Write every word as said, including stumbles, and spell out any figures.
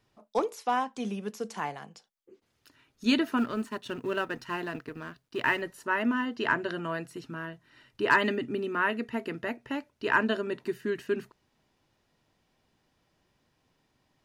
Und zwar die Liebe zu Thailand. Jede von uns hat schon Urlaub in Thailand gemacht. Die eine zweimal, die andere neunzig Mal. Die eine mit Minimalgepäck im Backpack, die andere mit gefühlt fünf